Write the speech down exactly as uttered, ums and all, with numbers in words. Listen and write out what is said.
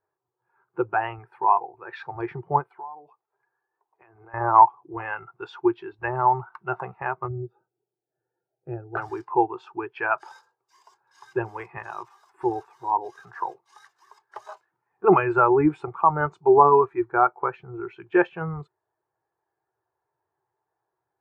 the bang throttle, the exclamation point throttle. And now when the switch is down, nothing happens. And when we pull the switch up, then we have full throttle control. Anyways, uh, leave some comments below if you've got questions or suggestions.